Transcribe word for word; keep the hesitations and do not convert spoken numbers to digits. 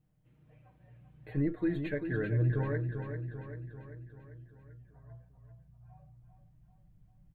Can you please check your inventory?